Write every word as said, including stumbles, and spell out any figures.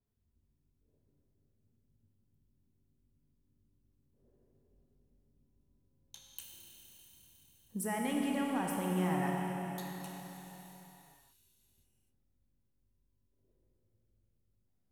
Zanen gidan wasan yara.